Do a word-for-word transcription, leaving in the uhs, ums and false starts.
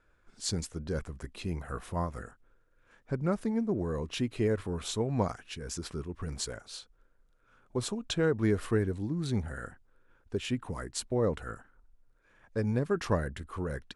since the death of the king her father, had nothing in the world she cared for so much as this little princess, was so terribly afraid of losing her that she quite spoiled her, and never tried to correct